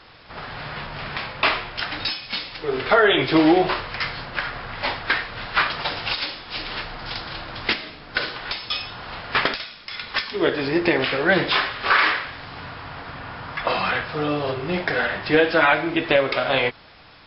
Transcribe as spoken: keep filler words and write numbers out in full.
with a turning tool. Ooh, I just hit that with a wrench. Oh, I put a little nick on it. See, that's how I can get that with the iron.